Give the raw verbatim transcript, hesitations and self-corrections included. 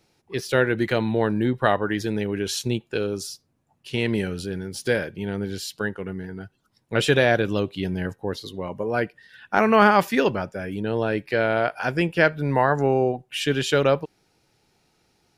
it started to become more new properties, and they would just sneak those cameos in instead. You know, they just sprinkled them in. I should have added Loki in there, of course, as well. But like, I don't know how I feel about that. You know, like uh, I think Captain Marvel should have showed up.